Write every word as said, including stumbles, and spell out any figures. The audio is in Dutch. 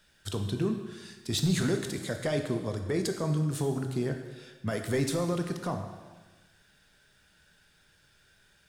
het om te doen. Het is niet gelukt. Ik ga kijken wat ik beter kan doen de volgende keer. Maar ik weet wel dat ik het kan.